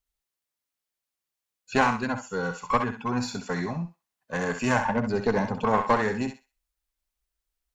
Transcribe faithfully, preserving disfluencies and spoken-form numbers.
في عندنا في في قرية تونس في الفيوم، آه، فيها حاجات زي كده. يعني انت بتروح القرية دي